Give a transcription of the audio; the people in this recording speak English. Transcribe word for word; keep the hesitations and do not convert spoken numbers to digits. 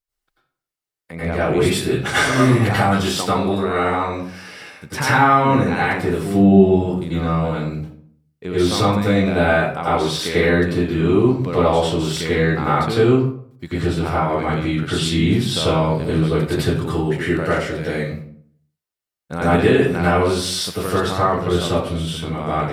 and got wasted. Kind of just stumbled around the town and acted a fool, you know, and it was something that I was scared to do, but also was scared not to because of how it might be perceived. So it was like the typical peer pressure thing. And I did it, and that was the first time I put a substance in my body.